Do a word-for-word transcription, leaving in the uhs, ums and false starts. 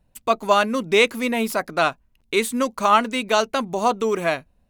ਪਕਵਾਨ ਨੂੰ ਦੇਖ ਵੀ ਨਹੀਂ ਸਕਦਾ, ਇਸ ਨੂੰ ਖਾਣ ਦੀ ਗੱਲ ਤਾਂ ਬਹੁਤ ਦੂਰ ਹੈ।